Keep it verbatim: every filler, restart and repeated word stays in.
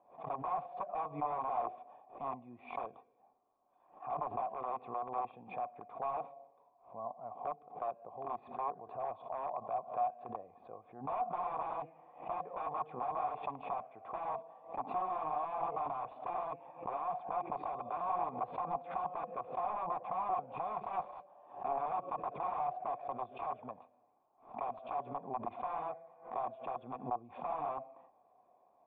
the best of your life, and you should. How does that relate to Revelation chapter twelve? Well, I hope that the Holy Spirit will tell us all about that today. So if you're not there already, head over to Revelation chapter twelve. Continuing on in our story, last week we saw the bowing of the seventh trumpet, the final return of Jesus, and we looked at the three aspects of his judgment. God's judgment will be fire, God's judgment will be fire,